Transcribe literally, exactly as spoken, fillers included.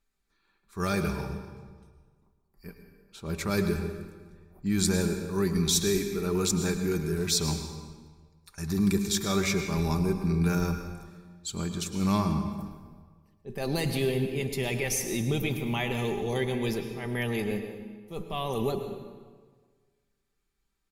for Idaho. Yep. So I tried to use that at Oregon State, but I wasn't that good there, so I didn't get the scholarship I wanted, and uh, so I just went on. But that led you in, into, I guess, moving from Idaho, Oregon. Was it primarily the football, or what?